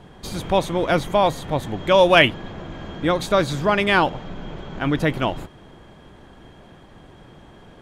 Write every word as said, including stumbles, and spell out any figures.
As possible, as fast as possible. Go away. The oxidizer's running out, and we're taking off.